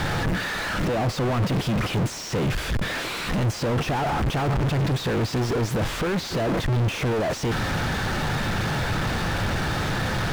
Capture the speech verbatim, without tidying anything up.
They also want to keep kids safe. And so Child, Child Protective Services is the first step to ensure that safety